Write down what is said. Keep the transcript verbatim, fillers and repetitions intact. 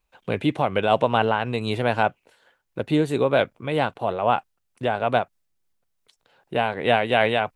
เหมือนพี่ผ่อนไปแล้วประมาณล้านหนึ่งนี้ใช่ไหมครับแล้วพี่รู้สึกว่าแบบไม่อยากผ่อนแล้วอะอยากก็แบบอยากอยากอยากอยาก